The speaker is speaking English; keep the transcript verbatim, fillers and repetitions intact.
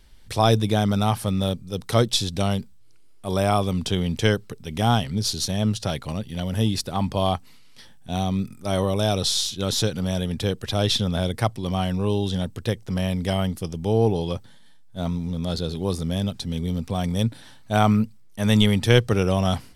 played the game enough and the, the coaches don't allow them to interpret the game. This is Sam's take on it. You know, when he used to umpire, um, they were allowed a, you know, a certain amount of interpretation, and they had a couple of main rules, you know, protect the man going for the ball, or the, um, in those days it was the man, not too many women playing then, um, and then you interpret it on a